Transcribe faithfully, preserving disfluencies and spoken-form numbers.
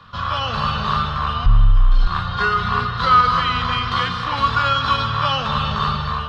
Eu nunca vi ninguém fudendo tão.